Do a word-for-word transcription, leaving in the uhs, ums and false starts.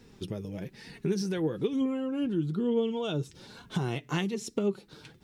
by the way. And this is their work. Look at Aaron Andrews, the girl on M L S. Hi, I just spoke